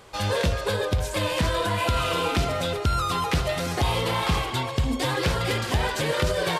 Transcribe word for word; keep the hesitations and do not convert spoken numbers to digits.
Stay away, baby. Don't look at her too late.